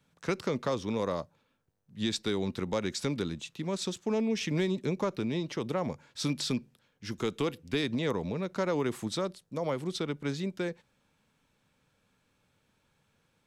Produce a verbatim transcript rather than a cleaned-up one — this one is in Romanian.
Cred că în cazul unora este o întrebare extrem de legitimă să spună nu și nu e, încă o dată, nu e nicio dramă. Sunt, sunt jucători de etnie română care au refuzat, n-au mai vrut să reprezinte